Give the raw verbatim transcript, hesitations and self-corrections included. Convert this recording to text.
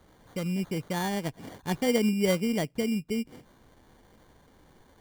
comme nécessaire afin d'améliorer la qualité